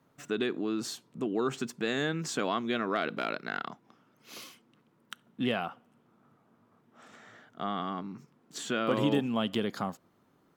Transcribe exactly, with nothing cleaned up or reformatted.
that it was the worst it's been, so I'm going to write about it now. Yeah. Um. So, but he didn't, like, get a conf-